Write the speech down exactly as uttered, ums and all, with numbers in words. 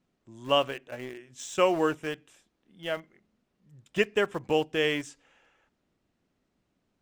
Love it. I, it's so worth it. Yeah, get there for both days.